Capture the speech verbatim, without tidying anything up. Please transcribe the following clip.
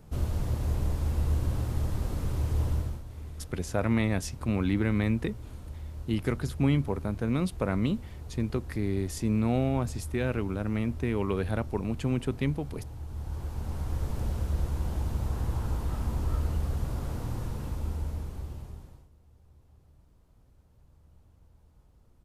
expresarme así como libremente, y creo que es muy importante, al menos para mí. Siento que si no asistiera regularmente o lo dejara por mucho, mucho tiempo, pues